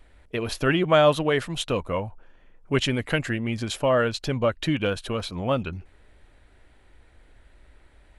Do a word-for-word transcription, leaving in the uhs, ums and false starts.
It was thirty miles away from Stokoe, which in the country means as far as Timbuktu does to us in London.